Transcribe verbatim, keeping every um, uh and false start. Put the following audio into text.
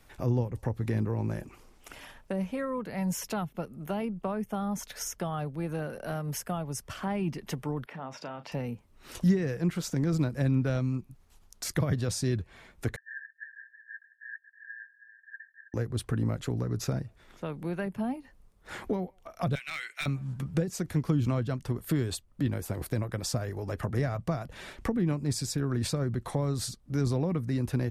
a lot of propaganda on that. The Herald and Stuff, but they both asked Sky whether um, Sky was paid to broadcast R T. Yeah, interesting, isn't it? And um, Sky just said the that was pretty much all they would say. So were they paid? Well, I don't know. Um, that's the conclusion I jumped to at first, you know, so if they're not going to say, well, they probably are, but probably not necessarily so, because there's a lot of the international